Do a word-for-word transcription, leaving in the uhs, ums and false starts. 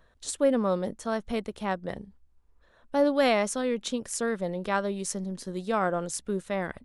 Just wait a moment till I've paid the cabman. By the way, I saw your chink servant and gather you sent him to the yard on a spoof errand.